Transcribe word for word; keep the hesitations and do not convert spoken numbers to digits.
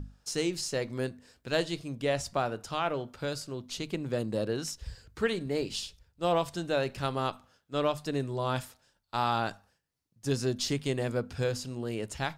Save segment, but as you can guess by the title, Personal Chicken Vendettas, pretty niche. Not often do they come up, not often in life uh, does a chicken ever personally attack